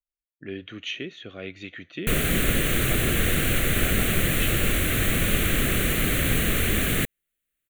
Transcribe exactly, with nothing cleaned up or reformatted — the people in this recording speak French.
Le Duce sera exécuté.